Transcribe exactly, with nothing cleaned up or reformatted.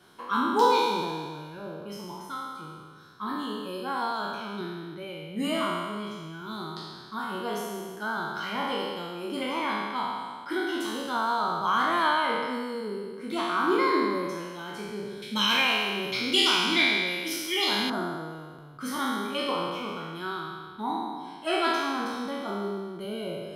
안 보내준다는 거예요. 그래서 막 싸웠죠. 아니 애가 태어났는데 왜 안 보내주냐. 아 애가 있으니까 가야 되겠다고 얘기를 해야 하니까 그렇게 자기가 말할 그 그게 아니라는 거예요. 자기가 아직 그 말할 단계가 아니라는 거예요. 그래서 끌려다닌다는 거예요. 그 사람은 애도 안 키워봤냐. 어? 애가 태어난 지 한 달도 안 됐는데